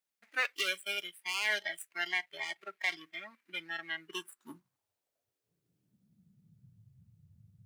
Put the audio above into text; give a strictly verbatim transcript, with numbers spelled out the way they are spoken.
y es egresada de la Escuela Teatro Calidad de Norman Britzky.